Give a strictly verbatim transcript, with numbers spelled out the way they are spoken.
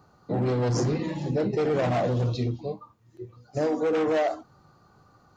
ubuyobozi kudatererana uru rubyiruko nubwo ruba